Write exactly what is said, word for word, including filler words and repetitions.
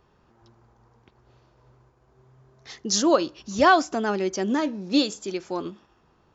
джой я устанавливаю тебя на весь телефон